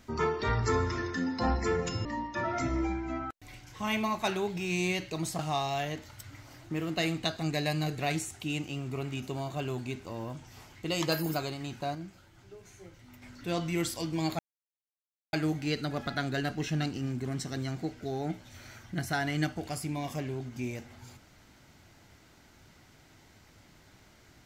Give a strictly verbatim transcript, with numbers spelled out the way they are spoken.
Hi mga kalugit, kamusta hat? Meron tayong tatanggalan na dry skin ingron dito mga kalugit oh. Pila edad mo na ganinitan? twelve years old mga kalugit, nagpapatanggal na po siya ng ingron sa kanyang kuko. Nasanay na po kasi mga kalugit.